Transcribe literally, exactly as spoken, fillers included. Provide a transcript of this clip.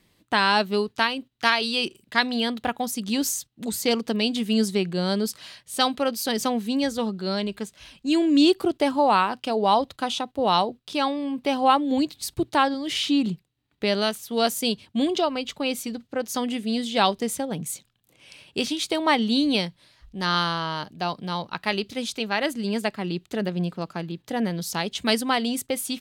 Tá, tá aí caminhando para conseguir os, o selo também de vinhos veganos. São produções, são vinhas orgânicas e um micro terroir, que é o Alto Cachapoal, que é um terroir muito disputado no Chile, pela sua, assim, mundialmente conhecido por produção de vinhos de alta excelência. E a gente tem uma linha na, da, na a Caliptra, a gente tem várias linhas da Caliptra, da vinícola Caliptra, né, no site, mas uma linha específica